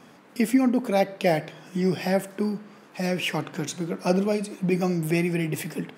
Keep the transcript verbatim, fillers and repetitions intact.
If you want to crack cat, you have to have shortcuts, because otherwise it will become very very difficult.